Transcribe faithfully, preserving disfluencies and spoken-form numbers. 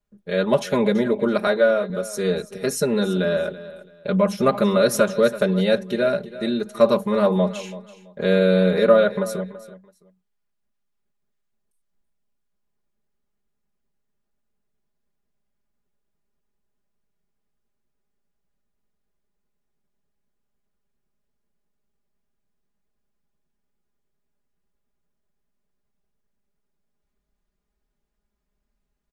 الماتش كان جميل وكل حاجة، بس تحس إن ال- برشلونة كان ناقصها شوية فنيات كده، دي اللي اتخطف منها الماتش. آه، إيه رأيك مثلا؟